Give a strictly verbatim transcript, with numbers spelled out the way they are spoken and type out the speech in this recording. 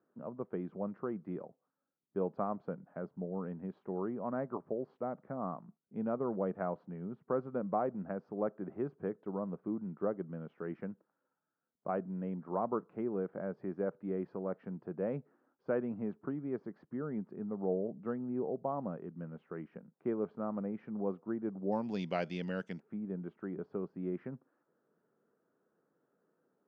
of the Phase one trade deal. Bill Thompson has more in his story on agripulse dot com. In other White House news, President Biden has selected his pick to run the Food and Drug Administration. Biden named Robert Califf as his F D A selection today, citing his previous experience in the role during the Obama administration. Califf's nomination was greeted warmly by the American Feed Industry Association.